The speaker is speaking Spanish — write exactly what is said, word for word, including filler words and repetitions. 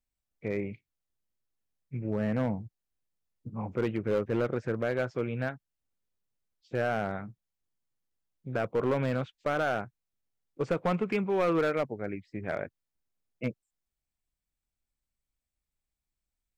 Ok, bueno, no, pero yo creo que la reserva de gasolina, o sea, da por lo menos para, o sea, ¿cuánto tiempo va a durar el apocalipsis? A ver, eh,